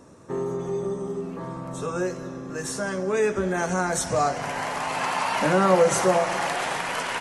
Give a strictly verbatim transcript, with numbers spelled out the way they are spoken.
So they, they sang way up in that high spot, and I always thought,